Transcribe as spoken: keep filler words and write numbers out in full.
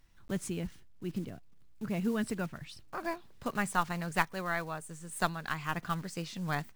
Let's see if we can do it. Okay, who wants to go first? Okay. Put myself, I know exactly where I was. This is someone I had a conversation with.